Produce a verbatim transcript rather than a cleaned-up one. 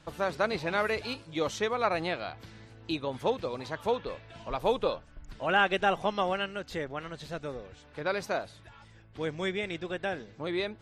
Dani Senabre y Joseba Larrañaga. Y con Fouto, con Isaac Fouto. Hola, Fouto. Hola, ¿qué tal, Juanma? Buenas noches, buenas noches a todos. ¿Qué tal estás? Pues muy bien, ¿y tú qué tal? Muy bien.